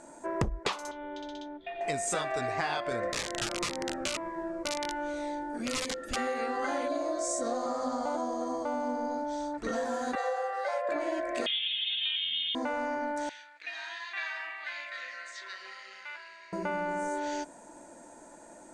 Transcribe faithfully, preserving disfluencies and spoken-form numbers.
And something happened. Repair what you soul. Blood of liquid gold. Blood of wicked sweet.